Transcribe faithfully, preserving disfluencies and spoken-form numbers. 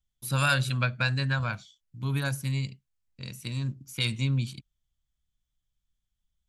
Bu sefer şimdi bak bende ne var? Bu biraz seni e, senin sevdiğin bir